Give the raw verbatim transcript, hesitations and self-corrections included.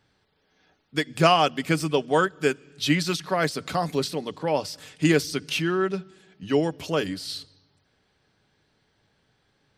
that God, because of the work that Jesus Christ accomplished on the cross, he has secured your place